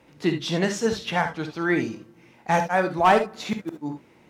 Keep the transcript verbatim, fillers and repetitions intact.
to Genesis chapter three, as I would like to